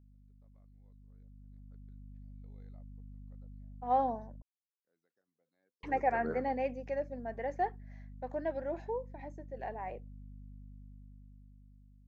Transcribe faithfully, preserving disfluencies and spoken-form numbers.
كنت طبعًا وهو صغير كان يحب ال اللي هو يلعب كرة القدم يعني، آه. إذا كان بنات إحنا والّا كان تمام. عندنا نادي كده في المدرسة، فكنا بنروحه في حصة الألعاب.